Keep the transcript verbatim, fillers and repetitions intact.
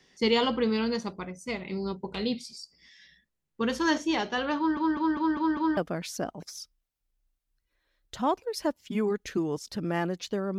Sería lo primero en desaparecer en un apocalipsis. Por eso decía, tal vez un, un, un, un, un, un of ourselves. Toddlers have fewer tools to manage their